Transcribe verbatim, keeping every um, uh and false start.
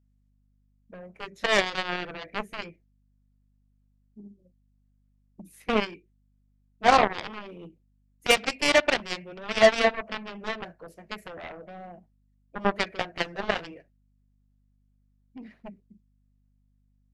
Ay, qué chévere, la verdad que sí. Sí, no, y siempre hay que ir aprendiendo, uno día a día va aprendiendo de las cosas que se va ahora como que planteando en la vida.